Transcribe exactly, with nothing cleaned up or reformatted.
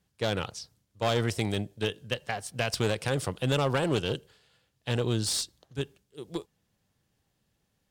go nuts, buy everything. Then that, that that's that's where that came from. And then I ran with it, and it was, but. It,